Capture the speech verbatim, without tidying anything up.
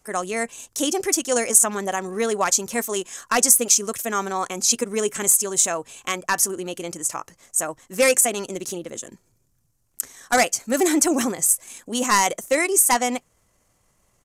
all year. Kate in particular is someone that I'm really watching carefully. I just think she looked phenomenal and she could really kind of steal the show and absolutely make it into this top. So very exciting in the bikini division. All right, moving on to wellness. We had thirty-seven